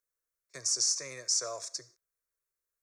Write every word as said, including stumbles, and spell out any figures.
can sustain itself to